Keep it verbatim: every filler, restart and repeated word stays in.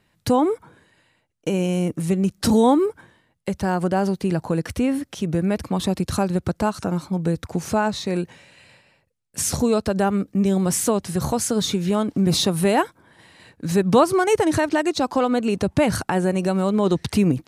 תום, ונתרום את העבודה הזאת לקולקטיב, כי באמת, כמו שאת התחלת ופתחת, אנחנו בתקופה של זכויות אדם נרמסות וחוסר שוויון משווה, ובו זמנית אני חייבת להגיד שהכל עומד להתהפך, אז אני גם מאוד מאוד אופטימית.